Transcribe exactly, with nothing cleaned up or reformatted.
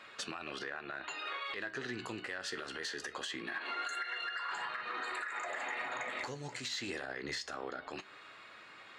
Las manos de Ana en aquel rincón que hace las veces de cocina. Cómo quisiera en esta hora con